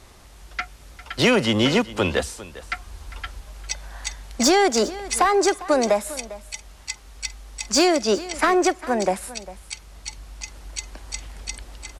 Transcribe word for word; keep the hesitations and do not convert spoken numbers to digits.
じゅうじにじゅっぷんです。じゅうじさんじゅっぷんです。じゅうじさんじゅっぷんです。